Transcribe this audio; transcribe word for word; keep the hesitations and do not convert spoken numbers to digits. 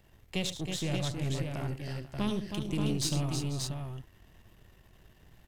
Keskuksia rakennetaan, pankkitilin saa.